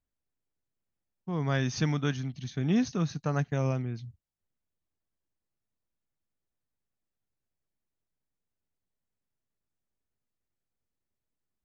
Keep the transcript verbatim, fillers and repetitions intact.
Pô, mas você mudou de nutricionista ou você tá naquela lá mesmo?